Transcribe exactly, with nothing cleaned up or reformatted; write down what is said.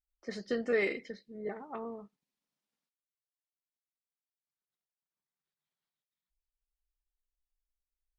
就是针对就是 V R 哦。